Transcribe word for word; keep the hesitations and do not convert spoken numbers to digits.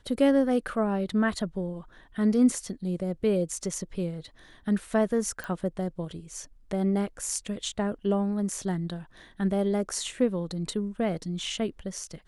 Together they cried Matabor, and instantly their beards disappeared, and feathers covered their bodies. Their necks stretched out long and slender, and their legs shriveled into red and shapeless sticks.